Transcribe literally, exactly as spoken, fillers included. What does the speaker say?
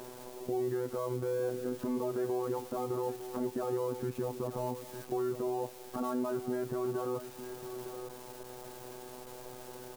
공개 가운데 주춤과 되고 역사하도록 함께하여 주시옵소서. 오늘도 하나님 말씀의 배운 자로